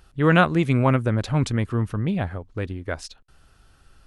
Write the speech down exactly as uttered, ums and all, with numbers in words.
You are not leaving one of them at home to make room for me, I hope, Lady Augusta.